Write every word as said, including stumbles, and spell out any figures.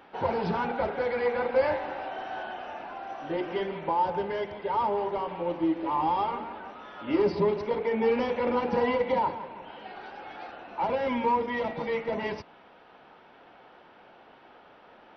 परेशान करते कि नहीं करते? लेकिन बाद में क्या होगा मोदी का, ये सोच करके निर्णय करना चाहिए क्या? अरे मोदी अपनी कभी